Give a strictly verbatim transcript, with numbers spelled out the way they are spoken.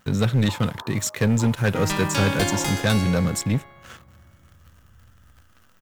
Sachen, die ich von Akte X kenne, sind halt aus der Zeit, als es im Fernsehen damals lief.